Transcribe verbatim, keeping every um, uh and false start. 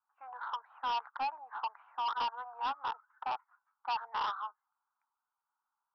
une fonction alcane, une fonction ammonium ternaire.